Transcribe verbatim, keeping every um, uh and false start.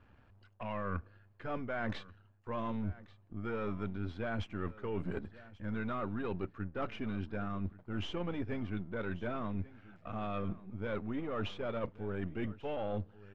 are comebacks from the the disaster of COVID, and they're not real, but production is down. There's so many things that are down uh, that we are set up for a big fall.